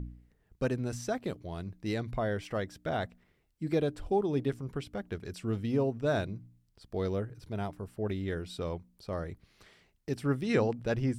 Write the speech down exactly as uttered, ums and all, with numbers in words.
But in the second one, The Empire Strikes Back, you get a totally different perspective. It's revealed then, spoiler, it's been out for forty years, so sorry. It's revealed that he's